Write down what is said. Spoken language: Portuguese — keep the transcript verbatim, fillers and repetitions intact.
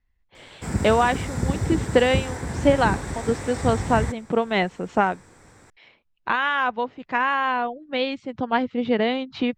Eu acho muito estranho, sei lá, quando as pessoas fazem promessas, sabe? Ah, vou ficar um mês sem tomar refrigerante